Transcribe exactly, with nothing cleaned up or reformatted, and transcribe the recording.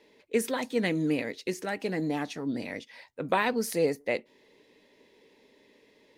It's like in a marriage. It's like in a natural marriage. The Bible says that